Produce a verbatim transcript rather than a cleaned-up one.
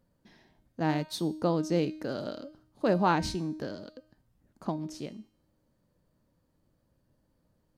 来足够这个绘画性的空间。